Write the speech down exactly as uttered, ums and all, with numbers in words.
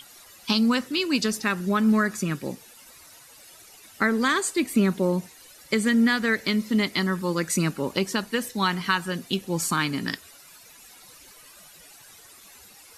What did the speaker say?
Hang with me, we just have one more example. Our last example is another infinite interval example, except this one has an equal sign in it.